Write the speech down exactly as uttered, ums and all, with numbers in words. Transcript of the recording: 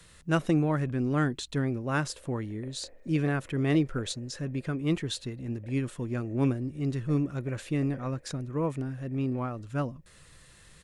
Nothing more had been learnt during the last four years, even after many persons had become interested in the beautiful young woman into whom Agrafena Alexandrovna had meanwhile developed.